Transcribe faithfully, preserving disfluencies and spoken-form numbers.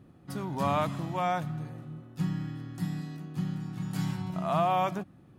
to walk away. All the